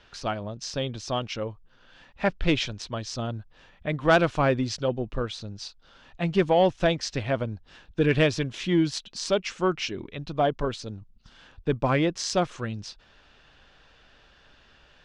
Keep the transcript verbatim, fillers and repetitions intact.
silence, saying to Sancho, "Have patience, my son, and gratify these noble persons, and give all thanks to heaven that it has infused such virtue into thy person, that by its sufferings